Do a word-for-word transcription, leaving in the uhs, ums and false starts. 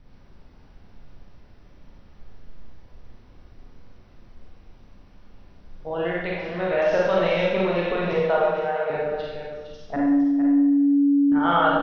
Politics में वैसे तो नहीं है कि मुझे कोई नेता बन जाए या कुछ या कुछ। हाँ,